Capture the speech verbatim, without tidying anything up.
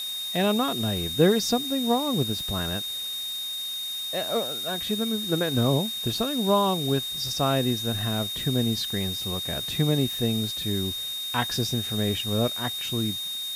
And I'm not naive. There is something wrong with this planet. Uh, actually, let me, let me... No, there's something wrong with societies that have too many screens to look at, too many things to access information without actually